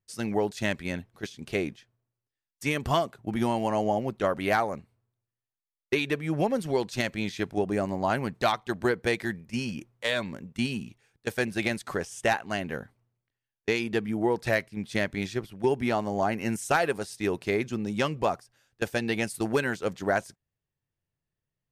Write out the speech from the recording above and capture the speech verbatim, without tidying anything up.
wrestling world champion Christian Cage. C M Punk will be going one-on-one with Darby Allin. A E W Women's World Championship will be on the line with Doctor Britt Baker, D M D, defends against Chris Statlander. The A E W World Tag Team Championships will be on the line inside of a steel cage when the Young Bucks defend against the winners of Jurassic